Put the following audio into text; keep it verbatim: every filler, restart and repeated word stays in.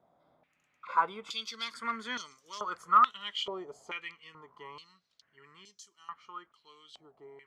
How do you change your maximum zoom? Well, it's not actually a setting in the game. You need to actually close your game